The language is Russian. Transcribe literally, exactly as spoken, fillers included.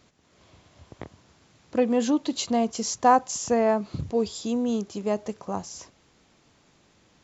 промежуточная аттестация по химии девятый класс